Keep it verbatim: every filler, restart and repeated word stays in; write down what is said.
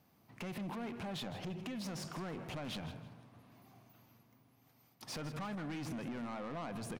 Gave him great pleasure. He gives us great pleasure. So the primary reason that you and I are alive is that